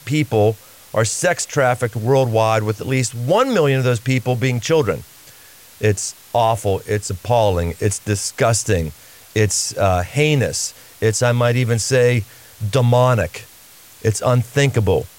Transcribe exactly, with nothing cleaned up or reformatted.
people are sex trafficked worldwide, with at least one million of those people being children. It's awful. It's appalling. It's disgusting. It's uh, heinous. It's, I might even say, demonic. It's unthinkable.